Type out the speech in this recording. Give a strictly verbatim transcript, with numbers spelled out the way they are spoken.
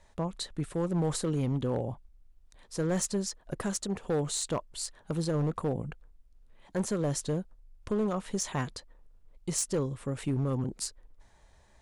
spot before the mausoleum door. Sir Leicester's accustomed horse stops of his own accord, and Sir Leicester, pulling off his hat, is still for a few moments,